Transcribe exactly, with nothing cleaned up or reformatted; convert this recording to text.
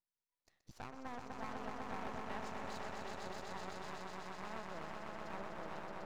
Some of the